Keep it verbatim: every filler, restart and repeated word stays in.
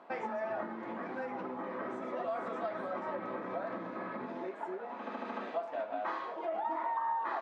Thanks, man. This is what ours was like when I was there, right? They see it? They must have had it.